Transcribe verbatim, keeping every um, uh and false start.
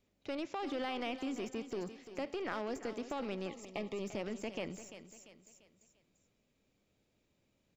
twenty-fourth of July nineteen sixty-two, thirteen hours thirty-four minutes and twenty-seven seconds.